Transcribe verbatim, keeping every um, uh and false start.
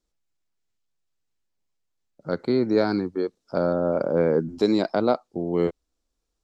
اكيد يعني بيبقى آه، الدنيا قلق